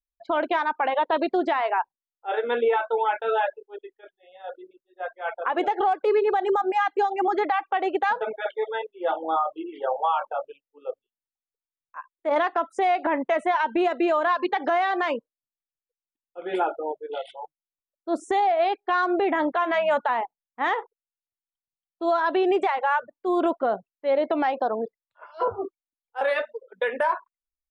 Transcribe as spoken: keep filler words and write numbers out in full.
छोड़ के आना पड़ेगा तभी तू जाएगा। अरे मैं ले आता हूँ आटा, ऐसी कोई दिक्कत नहीं है, अभी नीचे जाके आटा। अभी तक रोटी भी नहीं बनी, मम्मी आती होंगी, मुझे डांट पड़ेगी तब। खत्म करके मैं ले आऊंगा, अभी ले आऊंगा आटा, बिल्कुल अभी। तेरा कब से एक घंटे से अभी अभी हो रहा, अभी तक गया नहीं। अभी लाता हूँ, अभी लाता हूँ। तुझसे एक काम भी ढंग का नहीं होता है, हैं? तू अभी नहीं जाएगा, अब तू रुक, तेरे तो मैं ही करूंगी। अरे डंडा